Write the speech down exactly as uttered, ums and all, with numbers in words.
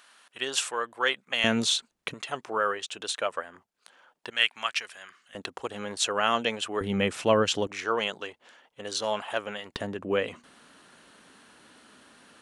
It is for a great man's contemporaries to discover him, to make much of him, and to put him in surroundings where he may flourish luxuriantly in his own heaven-intended way.